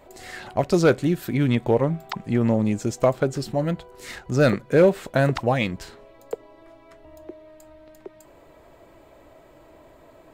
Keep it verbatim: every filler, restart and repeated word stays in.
After that, leave unicorn. You no need the stuff at this moment. Then earth and wind.